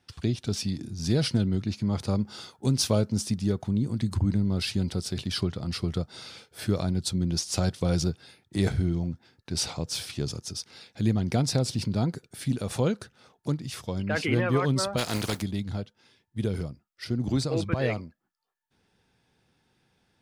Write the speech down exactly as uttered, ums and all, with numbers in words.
Gespräch, das sie sehr schnell möglich gemacht haben. Und zweitens, die Diakonie und die Grünen marschieren tatsächlich Schulter an Schulter für eine zumindest zeitweise Erhöhung des Hartz-vier-Satzes. Herr Lehmann, ganz herzlichen Dank, viel Erfolg und ich freue mich, wenn wir uns bei anderer Gelegenheit wieder hören. Schöne Grüße aus Bayern.